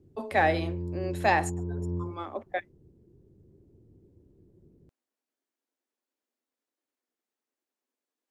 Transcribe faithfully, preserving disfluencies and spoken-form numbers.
Okay, mhmm, fest insomma, okay.